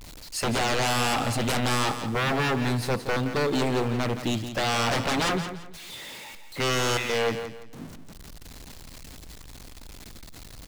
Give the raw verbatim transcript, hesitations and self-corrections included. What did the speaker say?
Se llama, se llama Bobo Menso Tonto y es de un artista español que